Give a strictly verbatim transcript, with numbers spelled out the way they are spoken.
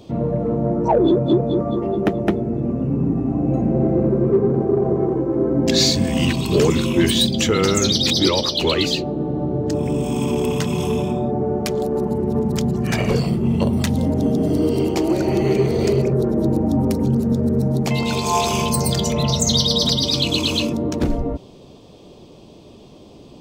See Morpheus turn clockwise.